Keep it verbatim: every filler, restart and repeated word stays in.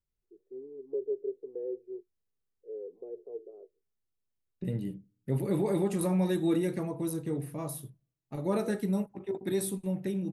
e sim manter um preço médio é, mais saudável. Entendi. Eu vou, eu vou, eu vou te usar uma alegoria que é uma coisa que eu faço. Agora até que não, porque o preço não tem